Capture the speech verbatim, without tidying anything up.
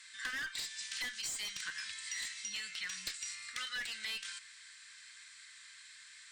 color can be same color. You can probably make